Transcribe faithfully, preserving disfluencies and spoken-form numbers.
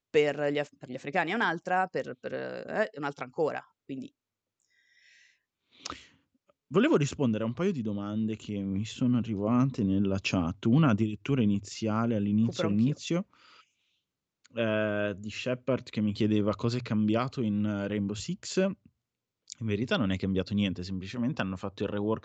per gli, af- per gli africani è un'altra, per, per eh, un'altra ancora, quindi... Volevo rispondere a un paio di domande che mi sono arrivate nella chat, una addirittura iniziale, all'inizio, all'inizio eh, di Shepard, che mi chiedeva cosa è cambiato in Rainbow Six. In verità non è cambiato niente, semplicemente hanno fatto il rework